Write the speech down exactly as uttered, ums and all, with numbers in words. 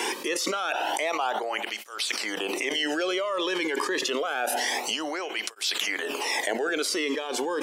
It's not, am I going to be persecuted? If you really are living a Christian life, you will be persecuted. And we're going to see in God's Word